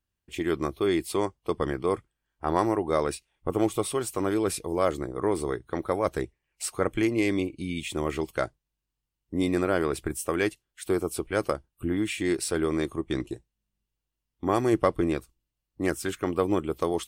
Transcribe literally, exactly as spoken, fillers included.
Очередно то яйцо, то помидор, а мама ругалась, потому что соль становилась влажной, розовой, комковатой, с вкраплениями яичного желтка. Мне не нравилось представлять, что это цыплята, клюющие соленые крупинки. Мамы и папы нет. Нет, слишком давно для того, чтобы